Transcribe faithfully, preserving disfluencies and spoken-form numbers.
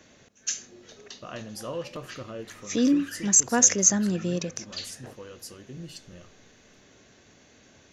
Bei einem Sauerstoffgehalt von Фильм «Москва слезам не верит». Die meisten Feuerzeuge nicht mehr.